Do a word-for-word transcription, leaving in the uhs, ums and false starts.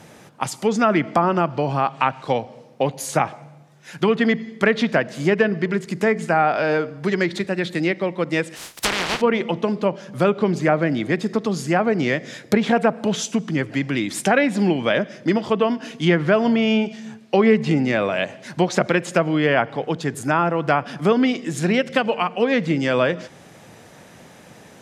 a spoznali Pána Boha ako Otca. Dovolte mi prečítať jeden biblický text a e, budeme ich čítať ešte niekoľko dnes, ktorý hovorí o tomto veľkom zjavení. Viete, toto zjavenie prichádza postupne v Biblii. V starej zmluve, mimochodom, je veľmi ojedinelé. Boh sa predstavuje ako otec národa. Veľmi zriedkavo a ojedinele